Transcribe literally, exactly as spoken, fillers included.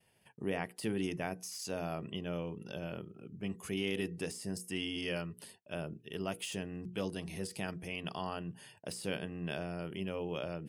reactivity that's um, you know uh, been created since the um, uh, election, building his campaign on a certain uh, you know uh,